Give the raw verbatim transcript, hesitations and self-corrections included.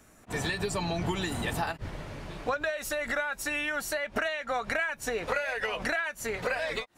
Det ser lite som Mongoliet här. When they say grazie, you say prego, grazie, prego, grazie, prego.